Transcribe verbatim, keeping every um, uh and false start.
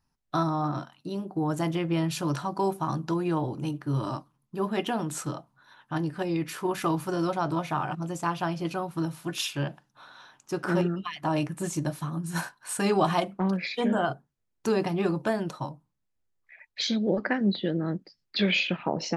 呃，英国在这边首套购房都有那个优惠政策，然后你可以出首付的多少多少，然后再加上一些政府的扶持，就可以嗯，买到一个自己的房子。所以我还哦，是真的对感觉有个奔头。是，我感觉呢，就是好像。